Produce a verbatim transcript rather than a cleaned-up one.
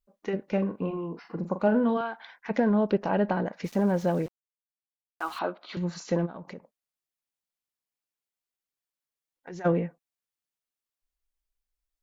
كنت كان يعني كنت مفكرة إن هو فاكرة إن هو بيتعرض على في سينما الزاوية، لو حابب تشوفه في السينما أو كده. زاوية.